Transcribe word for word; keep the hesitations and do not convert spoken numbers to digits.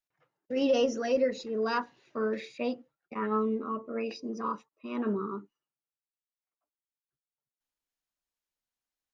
Three days later she left for shakedown operations off Panama.